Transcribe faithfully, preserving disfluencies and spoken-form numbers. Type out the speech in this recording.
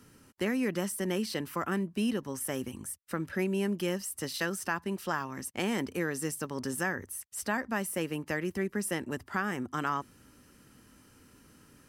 They're your destination for unbeatable savings, from premium gifts to show-stopping flowers and irresistible desserts. Start by saving thirty-three percent with Prime on all